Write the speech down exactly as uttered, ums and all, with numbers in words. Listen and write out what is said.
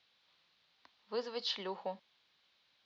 вызвать шлюху